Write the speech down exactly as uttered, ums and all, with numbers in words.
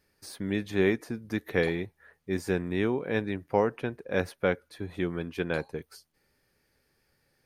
This mediated decay is a new and important aspect to human genetics.